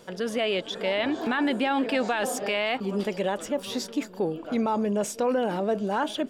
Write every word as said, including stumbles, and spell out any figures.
Bardzo z jajeczkiem. Mamy białą kiełbaskę. Integracja wszystkich kół. I mamy na stole nawet nasze